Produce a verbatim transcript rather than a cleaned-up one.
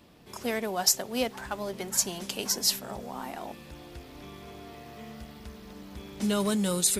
clear to us that we had probably been seeing cases for a while. No one knows for